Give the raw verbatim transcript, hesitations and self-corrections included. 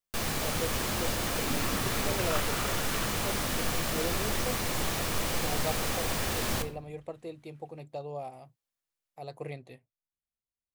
La mayor parte del tiempo conectado a a la corriente.